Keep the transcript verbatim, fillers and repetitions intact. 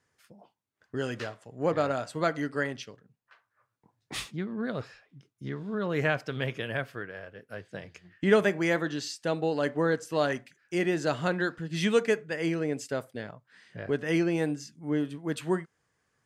Really doubtful. What about us? What about your grandchildren? You really, you really have to make an effort at it, I think. You don't think we ever just stumble, like where it's like, it is a hundred, because you look at the alien stuff now yeah. with aliens, which, which we're